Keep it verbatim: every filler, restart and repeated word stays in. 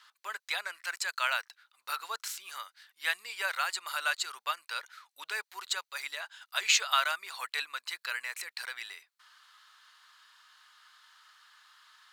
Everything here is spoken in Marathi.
पण त्यानंतरच्या काळात भगवत सिंह यांनी या राजमहालाचे रूपांतर उदयपूरच्या पहिल्या ऐश आरामी हॉटेलमध्ये करण्याचे ठरविले.